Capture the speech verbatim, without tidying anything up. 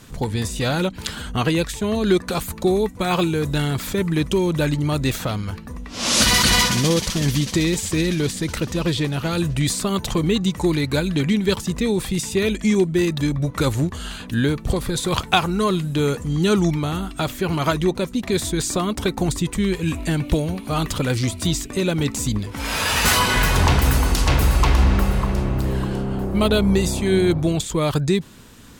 provinciale. En réaction, le CAFCO parle d'un faible taux d'alignement des femmes. Notre invité, c'est le secrétaire général du Centre médico-légal de l'Université officielle U O B de Bukavu. Le professeur Arnold Nyaluma affirme à Radio Okapi que ce centre constitue un pont entre la justice et la médecine. Madame, Messieurs, bonsoir. Des